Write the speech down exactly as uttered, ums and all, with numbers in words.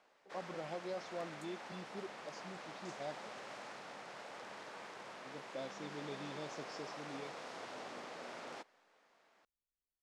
अब रह गया सवाल ये कि फिर असली खुशी है क्या? अगर पैसे में नहीं है, सक्सेस में नहीं है।